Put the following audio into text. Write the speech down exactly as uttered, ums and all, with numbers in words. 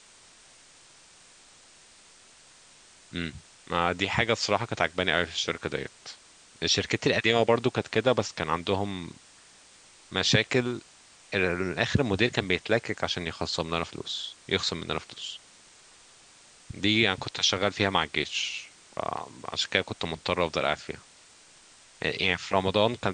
امم ما دي حاجة الصراحة كانت عجباني قوي في الشركة ديت. الشركات القديمة برضو كانت كده، بس كان عندهم مشاكل. ال- من الآخر المدير كان بيتلكك عشان يخصم لنا فلوس، يخصم مننا فلوس. دي يعني كنت شغال فيها مع الجيش، ف- عشان كده كنت مضطر أفضل قاعد فيها. يعني في رمضان كان